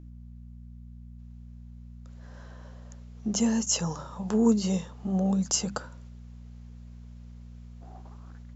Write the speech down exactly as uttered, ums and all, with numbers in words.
дятел вуди мультик